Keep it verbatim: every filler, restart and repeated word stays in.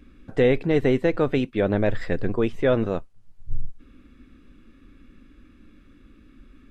Deg neu ddeuddeg o feibion a merched yn gweithio ynddo.